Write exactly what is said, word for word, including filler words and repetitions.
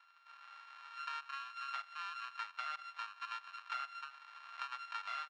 Sobre os desafios enfrentados pelo piloto de caça, pelo astronauta